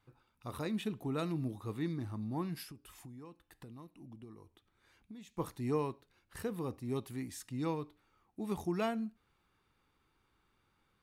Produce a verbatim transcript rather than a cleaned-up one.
החיים של כולנו מורכבים מהמון שותפויות קטנות וגדולות, משפחתיות, חברתיות ועסקיות, ובכולן